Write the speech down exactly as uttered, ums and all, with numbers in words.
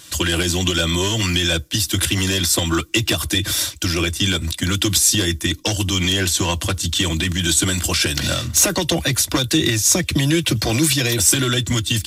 Entre les raisons de la mort, mais la piste criminelle semble écartée. Toujours est-il qu'une autopsie a été ordonnée. Elle sera pratiquée en début de semaine prochaine. cinquante ans exploités et cinq minutes pour nous virer. C'est le leitmotiv